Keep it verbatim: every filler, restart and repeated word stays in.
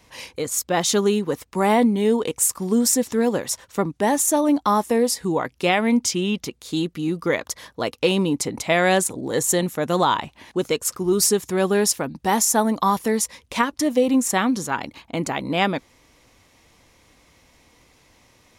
Especially with brand new exclusive thrillers from best-selling authors who are guaranteed to keep you gripped, like Amy Tintera's Listen for the Lie. With exclusive thrillers from best-selling authors, captivating sound design, and dynamic